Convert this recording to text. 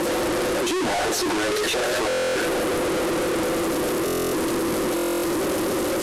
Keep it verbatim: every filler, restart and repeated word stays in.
Gina is a great chef.